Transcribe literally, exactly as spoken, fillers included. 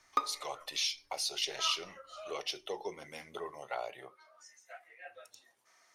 Scottish Association lo accettò come membro onorario.